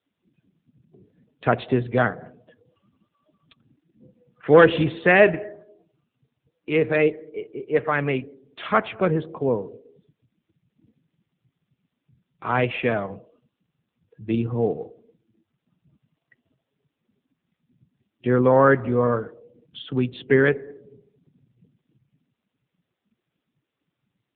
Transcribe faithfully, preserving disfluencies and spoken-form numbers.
touched his garment. For she said, if I, if I may touch but his clothes, I shall be whole. Dear Lord, your sweet Spirit